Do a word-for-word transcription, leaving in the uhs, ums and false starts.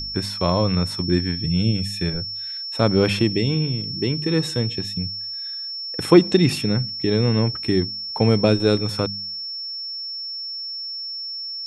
pessoal na sobrevivência, sabe? Eu achei bem, bem interessante, assim. Foi triste, né? Querendo ou não, porque como é baseado nos fatos.